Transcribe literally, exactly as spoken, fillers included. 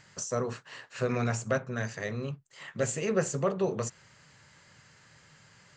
بيأثّروا ف في مناسباتنا فاهمني؟ بس إيه، بس برضه بس